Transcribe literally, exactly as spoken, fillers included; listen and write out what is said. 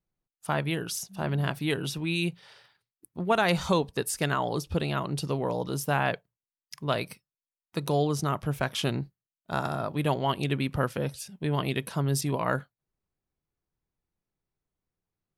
five years, five and a half years. We, what I hope that Skin Owl is putting out into the world is that, like, the goal is not perfection. Uh, we don't want you to be perfect. We want you to come as you are.